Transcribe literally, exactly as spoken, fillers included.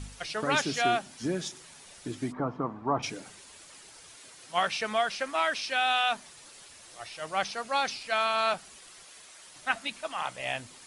Russia, Russia. This is because of Russia. Marsha, Marsha, Marsha. Russia, Russia, Russia. I mean, come on, man.